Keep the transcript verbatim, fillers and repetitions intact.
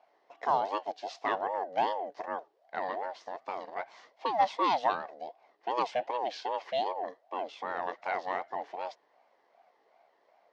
cose che ci stavano dentro alla nostra terra fin dai suoi esordi, fin dai suoi primissimi film, poi sulla casa con Flash.